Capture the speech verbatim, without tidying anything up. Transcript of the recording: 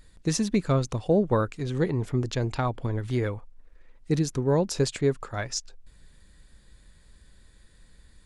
This is because the whole work is written from the Gentile point of view. It is the world's history of Christ.